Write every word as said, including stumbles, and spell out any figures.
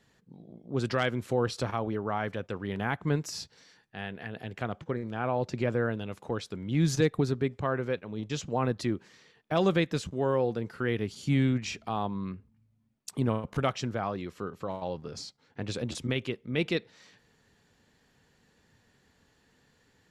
was a driving force to how we arrived at the reenactments and, and, and kind of putting that all together. And then, of course, the music was a big part of it. And we just wanted to elevate this world and create a huge, um, you know, production value for, for all of this, and just, and just make it, make it,